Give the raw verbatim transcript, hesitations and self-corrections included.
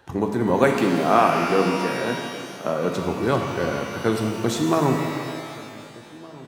방법들이 뭐가 있겠냐 여러분께 어, 여쭤보고요. 네, 백화점 상품권 십만 원